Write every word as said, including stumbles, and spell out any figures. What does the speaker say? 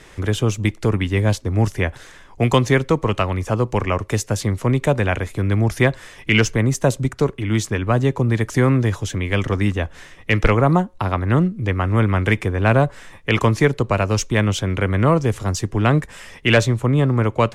Congresos Víctor Villegas de Murcia. Un concierto protagonizado por la Orquesta Sinfónica de la Región de Murcia y los pianistas Víctor y Luis del Valle con dirección de José Miguel Rodilla. En programa, Agamenón de Manuel Manrique de Lara, el concierto para dos pianos en re menor de Francis Poulenc y la Sinfonía número cuatro